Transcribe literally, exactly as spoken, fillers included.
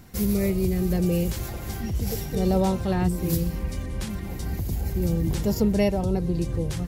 Si Merly ng damit. Dalawang klase. Yun. Ito sombrero ang nabili ko.